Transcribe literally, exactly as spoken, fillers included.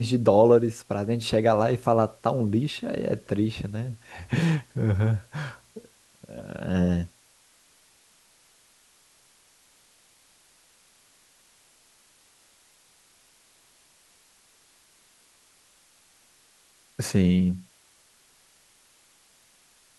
de dólares pra gente chegar lá e falar tá um lixo, aí é triste, né? Uhum. É, sim.